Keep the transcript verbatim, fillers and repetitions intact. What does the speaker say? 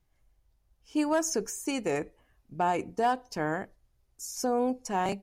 He was succeeded by Doctor Sung Tae